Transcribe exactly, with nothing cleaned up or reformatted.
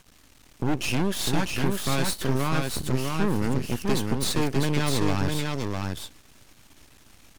Would you sacrifice the life of the human if this would save many other lives?